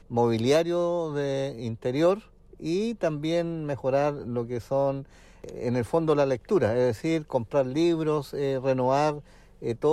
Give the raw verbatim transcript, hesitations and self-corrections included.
mobiliario de interior y también mejorar lo que son, en el fondo, la lectura, es decir, comprar libros, eh, renovar eh, todo.